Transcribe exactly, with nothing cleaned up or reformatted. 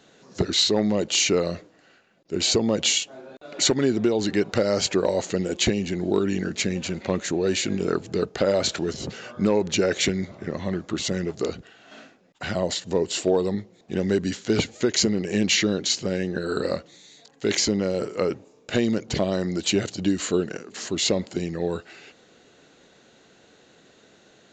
There's so much, uh, there's so much, so many of the bills that get passed are often a change in wording or change in punctuation. They're they're passed with no objection. You know, one hundred percent of the House votes for them. You know, maybe fi- fixing an insurance thing or uh, fixing a, a payment time that you have to do for for something, or